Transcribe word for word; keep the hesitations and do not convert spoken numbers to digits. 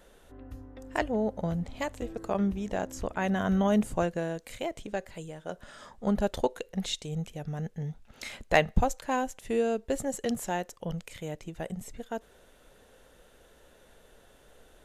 Hallo und herzlich willkommen wieder zu einer neuen Folge Kreativer Karriere. Unter Druck entstehen Diamanten. Dein Podcast für Business Insights und kreativer Inspiration.